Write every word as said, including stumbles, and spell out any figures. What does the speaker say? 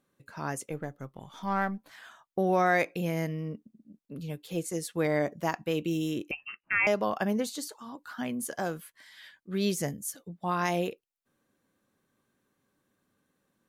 cause irreparable harm, or in, you know, cases where that baby is viable. I mean, there's just all kinds of reasons why